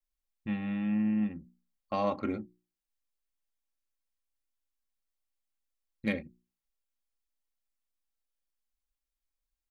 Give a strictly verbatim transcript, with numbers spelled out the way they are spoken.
음. 아 그래요? 네.